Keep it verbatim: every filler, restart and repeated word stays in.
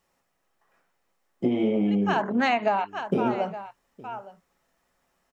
E, Complicado, né, Gá? e Fala, fala.